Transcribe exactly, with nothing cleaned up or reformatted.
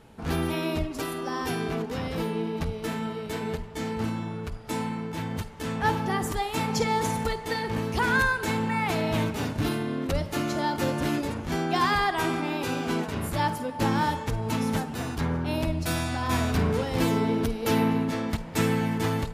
and just fly away. Upstairs playing chess with the common man, beating with the troubled who's got our hands. That's where God goes from the and just fly away.